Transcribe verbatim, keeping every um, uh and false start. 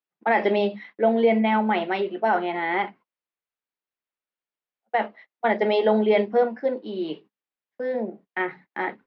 มันอาจจะมีโรงเรียนแนวใหม่มาอีกหรือเปล่าไงนะ แบบมันอาจจะมีโรงเรียนเพิ่มขึ้นอีก ซึ่ง อะ อะ